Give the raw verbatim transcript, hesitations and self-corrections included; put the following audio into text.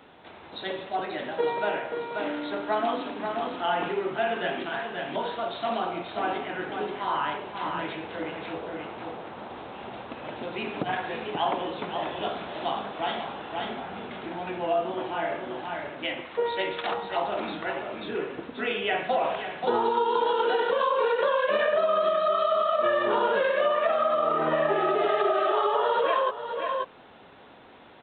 Same spot again. That was better. That was better. Soprano, soprano. Uh, you were better that time. That most of some of you tried to enter too high. High. Measure thirty. Measure thirty. So B flat, the elbows, elbows up, up, right, right. You want to go a little higher, a little higher. Again, same spot. Altos. Ready? Two, three, and four. And four.